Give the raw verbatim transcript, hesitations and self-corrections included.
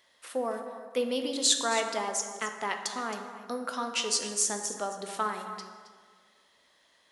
For they may be described as, at that time, unconscious in the sense above defined.